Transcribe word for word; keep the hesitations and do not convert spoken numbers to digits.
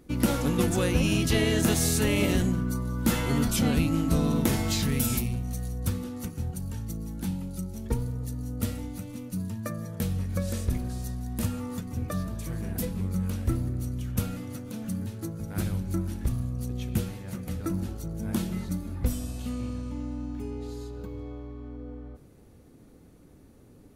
when the wages of sin on a triangle tree.